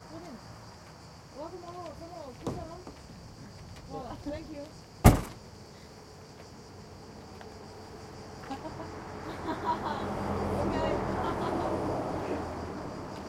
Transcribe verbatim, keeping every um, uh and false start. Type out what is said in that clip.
Put in. Oh, tomorrow, tomorrow, put it on. Voilà, thank you. Okay.